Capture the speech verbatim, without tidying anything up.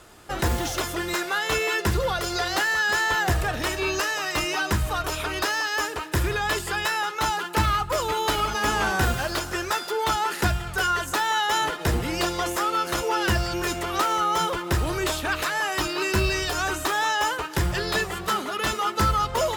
تشوفني ميت ولا ايه؟ كارهين ليا الفرح ليه؟ في العيشة ياما تعبونا، قلبي مات واخدت عذاب، ياما صرخ وقلبي اتقاه، ومش هحل اللي أذاه، اللي في ظهرنا ضربونا.